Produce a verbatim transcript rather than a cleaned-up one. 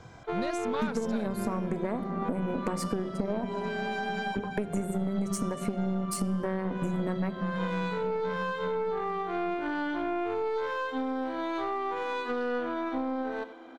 Gidemiyorsam bile yani başka ülkeye bir dizinin içinde, filmin içinde dinlemek